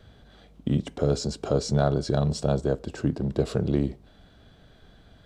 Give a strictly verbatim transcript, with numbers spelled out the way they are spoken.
each person's personality. I understand they have to treat them differently.